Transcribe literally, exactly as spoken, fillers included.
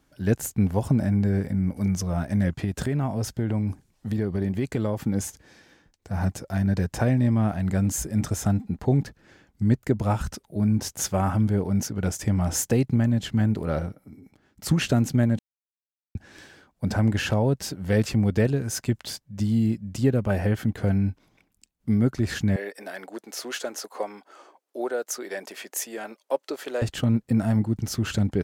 letzten Wochenende in unserer N L P-Trainerausbildung wieder über den Weg gelaufen ist. Da hat einer der Teilnehmer einen ganz interessanten Punkt mitgebracht, und zwar haben wir uns über das Thema State Management oder Zustandsmanagement und haben geschaut, welche Modelle es gibt, die dir dabei helfen können, möglichst schnell in einen guten Zustand zu kommen oder zu identifizieren, ob du vielleicht schon in einem guten Zustand bist.